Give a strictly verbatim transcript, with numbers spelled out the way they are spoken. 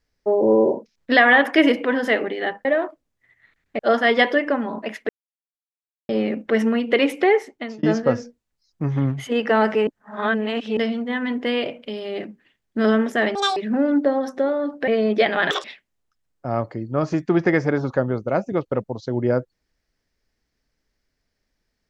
O la verdad que sí es por su seguridad, pero, eh, o sea, ya tuve como experiencias eh, pues muy tristes, entonces Chispas. Ujú. sí, como que no, Neji, definitivamente eh, nos vamos a venir juntos, todos, pero ya no van a ser. Ah, ok. No, sí tuviste que hacer esos cambios drásticos, pero por seguridad.